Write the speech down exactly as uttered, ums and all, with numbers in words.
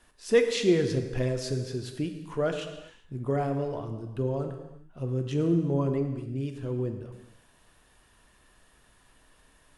Six years had passed since his feet crushed the gravel on the dawn of a June morning beneath her window.